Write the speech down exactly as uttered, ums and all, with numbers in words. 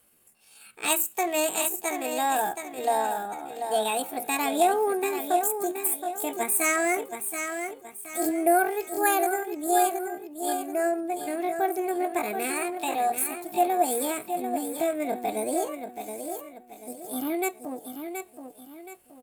Eso también, eso también lo, lo llegué a disfrutar. Había una Fox Kids que pasaba y no recuerdo bien el nombre, no recuerdo el nombre para nada, pero sé que yo lo veía, lo veía, me lo perdía, me lo perdía, y era una, era una, era una